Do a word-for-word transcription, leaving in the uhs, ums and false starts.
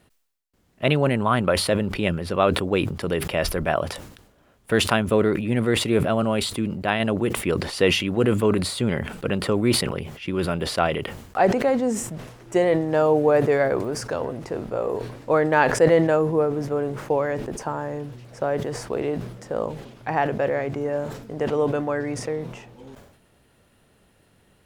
Anyone in line by seven p.m. is allowed to wait until they've cast their ballot. First-time voter, University of Illinois student Diana Whitfield says she would have voted sooner, but until recently, she was undecided. I think I just didn't know whether I was going to vote or not, because I didn't know who I was voting for at the time. So I just waited till I had a better idea and did a little bit more research.